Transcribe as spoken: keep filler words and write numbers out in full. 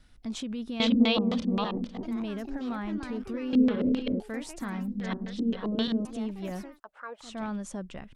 and she began she made and made up her mind to agree for the first time. Stevia approached her on the subject.